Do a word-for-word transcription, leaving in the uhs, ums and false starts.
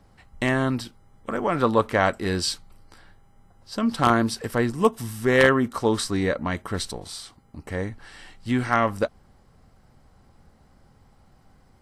And what I wanted to look at is sometimes if I look very closely at my crystals, okay, you have the